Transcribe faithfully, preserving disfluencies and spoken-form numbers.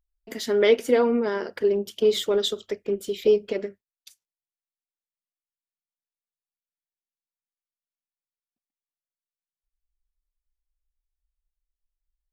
عشان بقالي كتير قوي ما كلمتكيش ولا شفتك، انتي فين كده؟